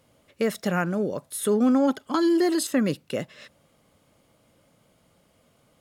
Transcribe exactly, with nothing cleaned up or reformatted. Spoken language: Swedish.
efter han åkt, så hon åt alldeles för mycket.